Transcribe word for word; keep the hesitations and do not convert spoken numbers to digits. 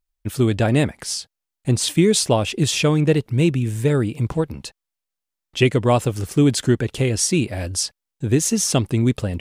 in fluid dynamics, and sphere slosh is showing that it may be very important. Jacob Roth of the Fluids Group at K S C adds, "This is something we plan